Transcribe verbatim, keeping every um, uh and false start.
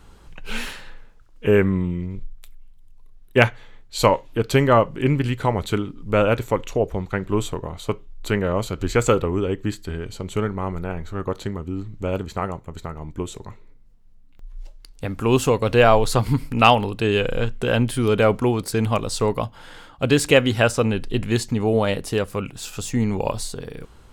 øhm, ja, så jeg tænker, inden vi lige kommer til, hvad er det folk tror på omkring blodsukker, så tænker jeg også, at hvis jeg sad derude og ikke vidste sådan synderligt meget om ernæring, så kan jeg godt tænke mig at vide, hvad er det, vi snakker om, når vi snakker om blodsukker. Jamen blodsukker, det er jo som navnet det, det antyder, det er jo blodets indhold af sukker. Og det skal vi have sådan et, et vist niveau af til at for, forsyne vores, øh,